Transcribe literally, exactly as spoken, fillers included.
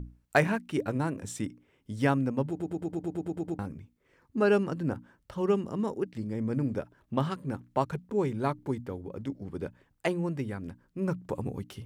ꯑꯩꯍꯥꯛꯀꯤ ꯑꯉꯥꯡ ꯑꯁꯤ ꯌꯥꯝꯅ ꯃꯕꯨꯛ ꯐꯕꯅꯤ, ꯃꯔꯝ ꯑꯗꯨꯅ ꯊꯧꯔꯝ ꯑꯃ ꯎꯠꯂꯤꯉꯩ ꯃꯅꯨꯡꯗ ꯃꯍꯥꯛꯅ ꯄꯥꯈꯠꯄꯣꯏ-ꯂꯥꯛꯄꯣꯏ ꯇꯧꯕ ꯑꯗꯨ ꯎꯕꯗ ꯑꯩꯉꯣꯟꯗ ꯌꯥꯝꯅ ꯉꯛꯄ ꯑꯃ ꯑꯣꯏꯈꯤ ꯫